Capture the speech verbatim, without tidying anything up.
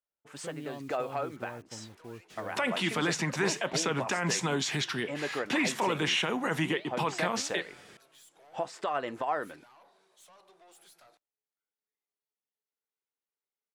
for sending those go-home vans around. Thank you for listening to this episode of Dan Snow's History. Please follow this show wherever you get your podcasts. Hostile environment.